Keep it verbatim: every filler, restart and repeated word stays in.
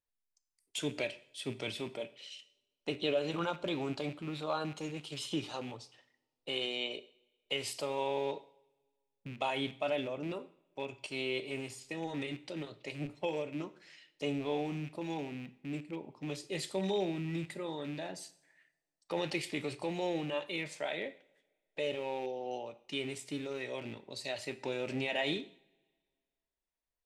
Súper, súper, súper. Te quiero hacer una pregunta incluso antes de que sigamos. Eh, ¿esto va a ir para el horno? Porque en este momento no tengo horno. Tengo un como un micro, como es, es como un microondas. ¿Cómo te explico? Es como una air fryer, pero tiene estilo de horno. O sea, se puede hornear ahí.